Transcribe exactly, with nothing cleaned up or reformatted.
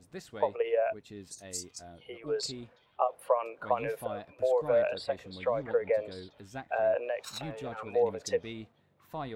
this way, probably, uh, which is a uh, he was key up front, kind of uh, more of a second striker against exactly uh, next you judge uh, where the enemy's going to be, fire